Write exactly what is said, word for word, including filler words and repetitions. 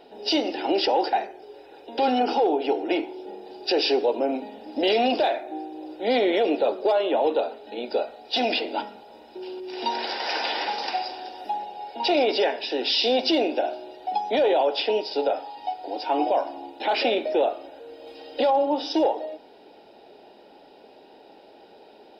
进堂小楷，敦厚有力，这是我们明代御用的官窑的一个精品了。这一件是西晋的越窑青瓷的谷仓罐，它是一个雕塑